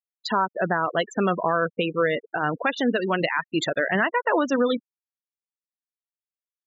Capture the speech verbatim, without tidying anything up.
talk about like some of our favorite um, questions that we wanted to ask each other. And I thought that was a really